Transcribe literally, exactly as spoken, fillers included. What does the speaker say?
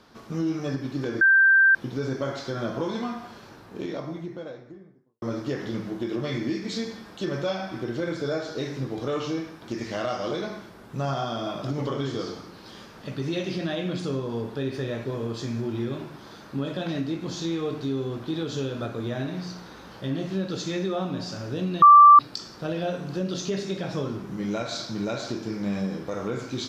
Νομίζω είναι μια τυπική διαδικασία ότι δεν θα υπάρξει κανένα πρόβλημα. Ε, από εκεί και πέρα εγκρίνεται η προγραμματική από την υποκεντρωμένη διοίκηση και μετά η Περιφέρεια Στερεάς έχει την υποχρέωση και τη χαρά, θα λέγα, να δημοπρατήσει εδώ. Επειδή έτυχε να είμαι στο Περιφερειακό Συμβούλιο, μου έκανε εντύπωση ότι ο κύριος Μπακογιάννης ενέκρινε το σχέδιο άμεσα. Δεν, θα λέγα, δεν το σκέφτηκε καθόλου. Μιλάς, μιλάς και την ε, παραβρέθηκες